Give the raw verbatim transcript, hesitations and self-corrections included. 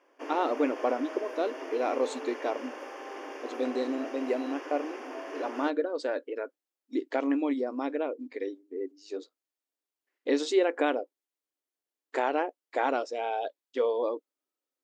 Ah, bueno, para mí como tal era arrocito de carne. Nos vendían una, vendían una carne, era magra, o sea, era li- carne molida magra, increíble, deliciosa. Eso sí era cara, cara, cara, o sea, yo,